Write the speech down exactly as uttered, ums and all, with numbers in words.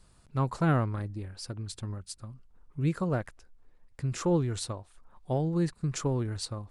"Now, Clara, my dear," said Mister Murdstone, "recollect. Control yourself. Always control yourself.